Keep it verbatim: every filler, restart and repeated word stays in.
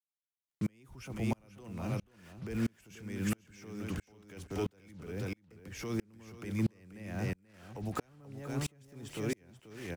Με ήχους από Μαραντόνα μπαίνουμε στο σημερινό επεισόδιο του podcast Πελότα Λίμπρε, επεισόδιο νούμερο πενήντα εννέα, όπου κάνουμε μια ματιά στην ιστορία